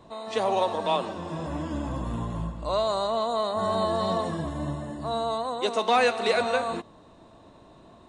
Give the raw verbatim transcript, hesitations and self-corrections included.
شهر رمضان يتضايق لأنه